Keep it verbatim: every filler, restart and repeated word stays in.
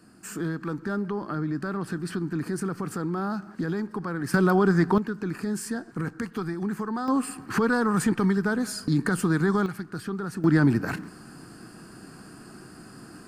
Eh, planteando habilitar a los servicios de inteligencia de las Fuerzas Armadas y al E M C O para realizar labores de contrainteligencia respecto de uniformados fuera de los recintos militares y en caso de riesgo de la afectación de la seguridad militar.